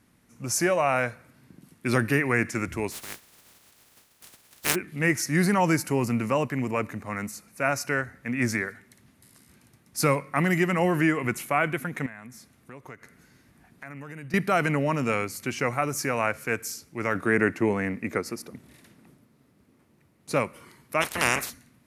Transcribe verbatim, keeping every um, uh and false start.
The C L I is our gateway to the tools suite. It makes using all these tools and developing with web components faster and easier. So I'm going to give an overview of its five different commands real quick. And we're going to deep dive into one of those to show how the C L I fits with our greater tooling ecosystem. So five commands.